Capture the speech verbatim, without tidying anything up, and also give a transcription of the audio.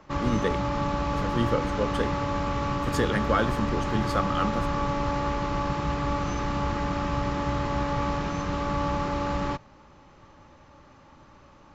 lige i dag, altså lige før vi skulle optage, fortæller, at han kunne aldrig finde på at spille det sammen med andre.